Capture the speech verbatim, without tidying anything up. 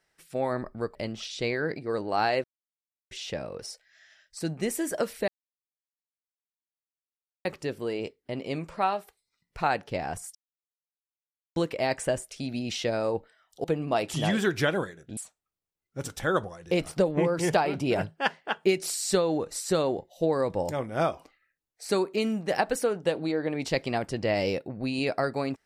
form and share your live shows. So this is effectively an improv podcast, public access T V show, open mic night. User generated. That's a terrible idea. It's the worst idea. It's so, so horrible. Oh, no. So in the episode that we are going to be checking out today, we are going